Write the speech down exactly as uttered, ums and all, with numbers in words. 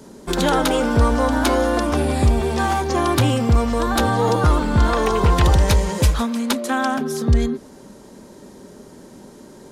How many times, so many